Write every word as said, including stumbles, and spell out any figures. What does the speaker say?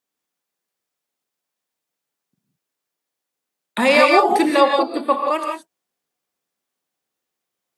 هي يمكن لو كنت فكرت